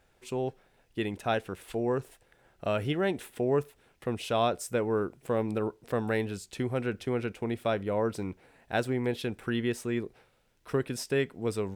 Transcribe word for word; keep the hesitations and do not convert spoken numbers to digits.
getting tied for fourth. Uh, he ranked fourth from shots that were from the from ranges two hundred, two hundred twenty-five yards. And as we mentioned previously, Crooked Stick was a